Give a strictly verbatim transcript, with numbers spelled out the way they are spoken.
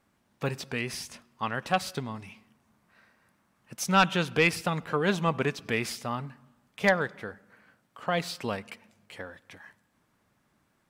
but it's based on our testimony. It's not just based on charisma, but it's based on character, Christ-like character.